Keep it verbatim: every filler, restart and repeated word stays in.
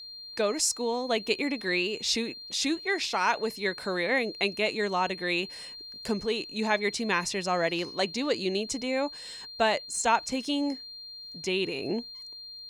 go to school, like get your degree, shoot shoot your shot with your career and, and get your law degree complete. You have your two masters already. Like do what you need to do, but stop taking dating